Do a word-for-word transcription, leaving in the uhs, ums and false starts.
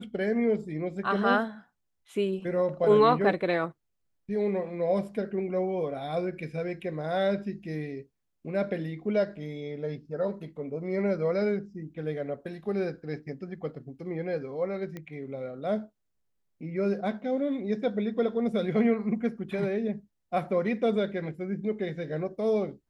premios y no sé qué más, Ajá, sí, pero para un mí yo, Oscar creo. sí, un, un Oscar, que un Globo Dorado y que sabe qué más y que una película que la hicieron que con dos millones de dólares y que le ganó a películas de trescientos y cuatrocientos millones de dólares y que bla, bla, bla. Y yo, de, ah, cabrón, ¿y esta película cuándo salió? Yo nunca escuché de ella. Hasta ahorita, o sea, que me estás diciendo que se ganó todo.